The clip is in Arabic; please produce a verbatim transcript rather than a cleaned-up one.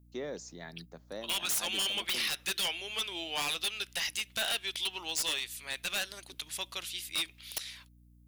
كاس يعني انت فاهم اه بس هم هم بيحددوا عموما، وعلى ضمن التحديد بقى بيطلبوا الوظائف. ما ده بقى اللي انا كنت بفكر فيه في ايه،